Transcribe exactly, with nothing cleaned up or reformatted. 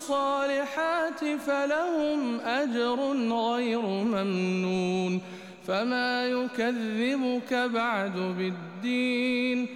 الصالحات فلهم أجر غير ممنون فما يكذبك بعد بالدين